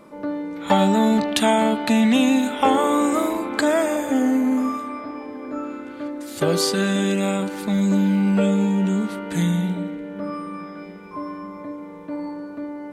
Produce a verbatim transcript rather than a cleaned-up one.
Hello, talking hollow girl. Thoughts set out from the road of pain.